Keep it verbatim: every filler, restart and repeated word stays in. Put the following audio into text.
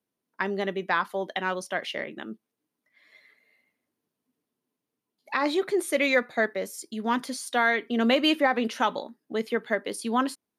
I'm going to be baffled, and I will start sharing them. As you consider your purpose, you want to start, you know, maybe if you're having trouble with your purpose, you want to